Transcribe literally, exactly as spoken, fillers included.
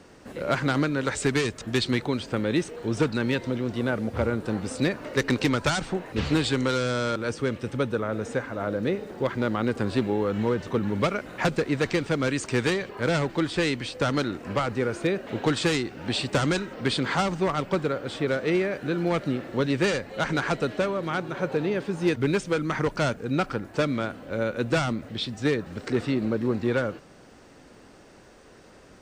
احنا عملنا الحسابات باش ما يكونش ثم ريسك وزدنا مئة مليون دينار مقارنه بالسنه، لكن كما تعرفوا تنجم الاسوام تتبدل على الساحه العالميه واحنا معناتها نجيبوا المواد الكل من برا. حتى اذا كان ثم ريسك هذا راهو كل شيء باش يتعمل بعد دراسات وكل شيء باش يتعمل باش نحافظوا على القدره الشرائيه للمواطنين، ولذا احنا حتى توا ما عندنا حتى نيه في الزياده. بالنسبه للمحروقات النقل تم الدعم باش يتزاد ب ثلاثين مليون دينار